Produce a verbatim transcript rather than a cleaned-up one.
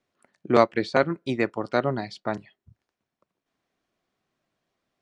Lo apresaron y deportaron a España.